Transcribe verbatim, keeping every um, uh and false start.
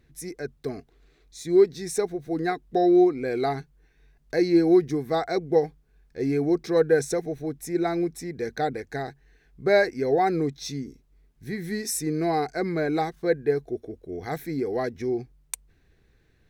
ti etɔ̃ siwo dzi seƒoƒo nyakpɔwo le la, eye wodzo va egbɔ, eye wotrɔ ɖe seƒoƒoti la ŋuti ɖekaɖeka be yewoano tsi vivi si nɔa eme la ƒe ɖe kokoko hafi yewoadzo.